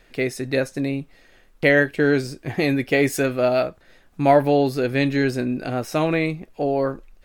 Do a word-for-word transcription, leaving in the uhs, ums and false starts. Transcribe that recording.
case of Destiny characters in the case of uh, Marvel's Avengers and uh, Sony, or